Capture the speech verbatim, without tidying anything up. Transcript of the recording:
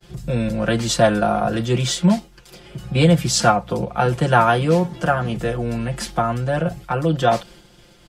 un reggisella leggerissimo, viene fissato al telaio tramite un expander alloggiato